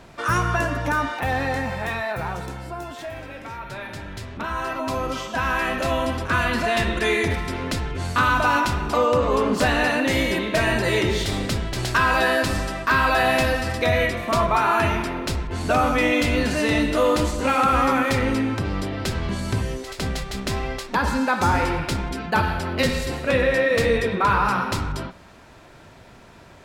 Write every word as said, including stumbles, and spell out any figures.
Abendkamp heraus, so schöne Bade, Marmorstein und Eisenbrück. Aber unser Leben ist alles, alles geht vorbei, doch wir sind uns treu. Das sind dabei, das ist prima.